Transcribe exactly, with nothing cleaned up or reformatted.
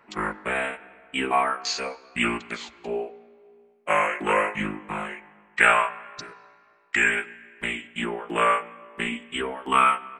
Turban, you are so beautiful. I love you, my God. Give me your love, me your love.